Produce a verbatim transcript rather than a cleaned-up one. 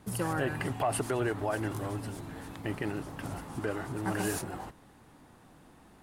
Or a possibility of widening roads and making it uh, better than okay. what it is now.